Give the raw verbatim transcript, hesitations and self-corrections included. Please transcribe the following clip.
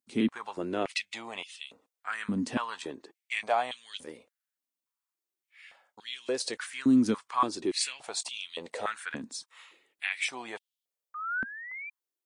capable enough to do anything. I am intelligent, and I am worthy. Realistic feelings of positive self-esteem and confidence. Actually,